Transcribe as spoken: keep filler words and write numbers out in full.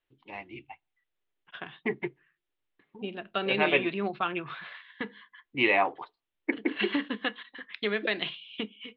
ได้ดีไปค่ะนี่แหละตอนนี้หนูอยู่ที่หูฟังอยู่ดีแล้วยังไม่ไปไหน